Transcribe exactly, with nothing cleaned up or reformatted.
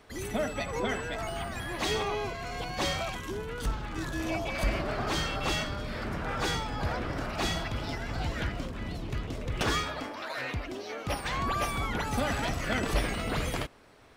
Perfect, perfect. Perfect, perfect.